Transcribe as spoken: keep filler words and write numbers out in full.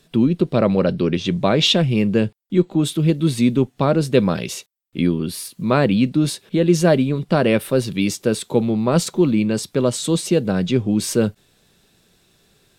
gratuito para moradores de baixa renda e o custo reduzido para os demais, e os maridos realizariam tarefas vistas como masculinas pela sociedade russa.